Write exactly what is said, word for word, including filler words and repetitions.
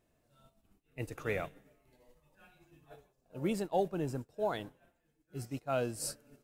into Creo. The reason open is important is because